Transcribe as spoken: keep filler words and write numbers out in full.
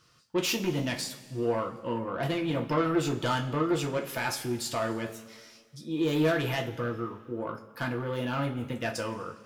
what should be the next war over? I think, you know, burgers are done. Burgers are what fast food started with. Yeah, you already had the burger war, kind of really, and I don't even think that's over.